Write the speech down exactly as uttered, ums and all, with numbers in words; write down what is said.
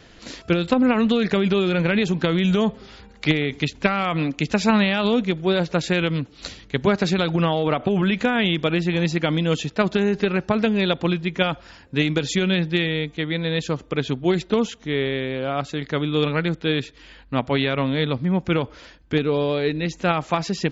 Pero de todas maneras, no todo el Cabildo de Gran Canaria es un cabildo que, que está que está saneado y que puede hasta ser que puede hasta ser alguna obra pública, y parece que en ese camino se está. ¿Ustedes te respaldan en la política de inversiones de que vienen esos presupuestos que hace el Cabildo de Gran Canaria? Ustedes no apoyaron eh, los mismos, pero pero en esta fase se